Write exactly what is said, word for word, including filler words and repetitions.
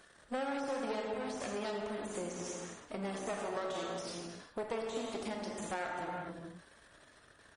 There I saw the Empress and the young princes in their several lodgings, with their chief attendants about them.